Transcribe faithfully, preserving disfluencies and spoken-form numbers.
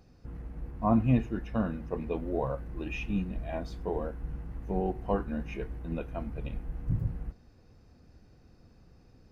On his return from the war, Lechine asked for full partnership in the company.